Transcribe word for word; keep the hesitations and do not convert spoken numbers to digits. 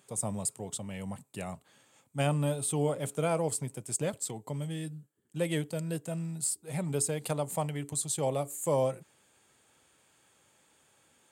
prata samma språk som mig och Mackan. Men så efter det här avsnittet är släppt så kommer vi lägga ut en liten händelse, kalla vad fan ni vill på sociala, för